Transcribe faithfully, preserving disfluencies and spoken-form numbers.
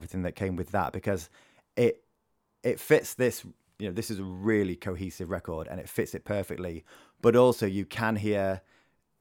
everything that came with that, because it it fits this, you know, this is a really cohesive record and it fits it perfectly. But also you can hear